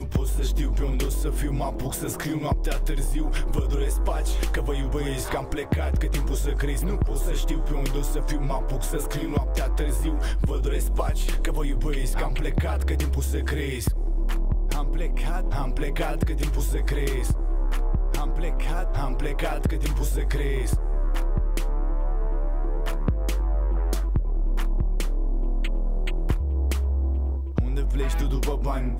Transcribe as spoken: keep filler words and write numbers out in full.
Nu pot să știu pe unde o să fiu, mă apuc să scriu noaptea târziu. Vă doresc pace, că vă iubesc, că am plecat, că timpul să crezi. Nu pot să știu pe unde o să fiu, mă apuc să scriu noaptea târziu. Vă doresc pace, că vă iubesc, că am plecat, că timpul să crezi. Am plecat, am plecat, că timpul să crezi. Am plecat, am plecat, că timpul să crezi. Unde pleci tu după bani?